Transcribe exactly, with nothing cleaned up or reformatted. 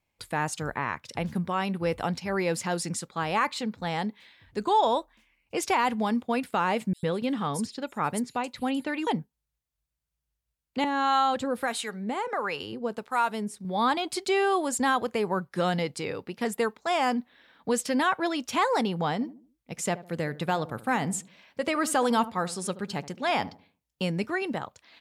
Faster Act. And combined with Ontario's Housing Supply Action Plan, the goal is to add one point five million homes to the province by twenty thirty-one. Now, to refresh your memory, what the province wanted to do was not what they were gonna do, because their plan was to not really tell anyone, except for their developer friends, that they were selling off parcels of protected land in the Greenbelt.